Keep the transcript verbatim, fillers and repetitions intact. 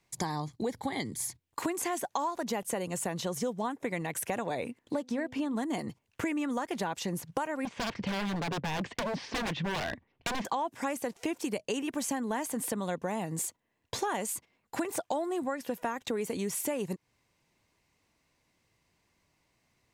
style with Quince. Quince has all the jet-setting essentials you'll want for your next getaway, like European linen, premium luggage options, buttery soft Italian leather bags, and so much more. And it's all priced at fifty to eighty percent less than similar brands. Plus, Quince only works with factories that use safe and